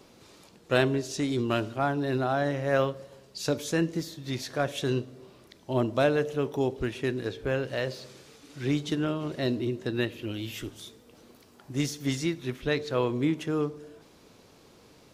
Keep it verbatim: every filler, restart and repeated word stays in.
Prime Minister Imran Khan and I held substantive discussion on bilateral cooperation as well as regional and international issues. This visit reflects our mutual